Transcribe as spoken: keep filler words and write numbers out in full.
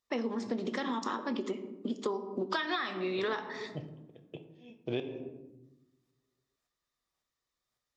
apa ya, humas pendidikan apa apa gitu gitu bukan lah, gila.